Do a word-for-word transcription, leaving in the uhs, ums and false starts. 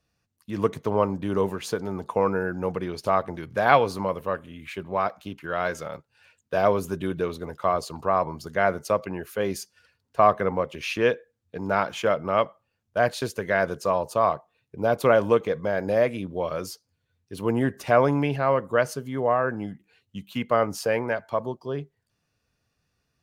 you look at the one dude over sitting in the corner, nobody was talking to. That was the motherfucker you should watch, keep your eyes on. That was the dude that was going to cause some problems. The guy that's up in your face talking a bunch of shit and not shutting up, that's just a guy that's all talk. And that's what I look at Matt Nagy was, is when you're telling me how aggressive you are and you, you keep on saying that publicly,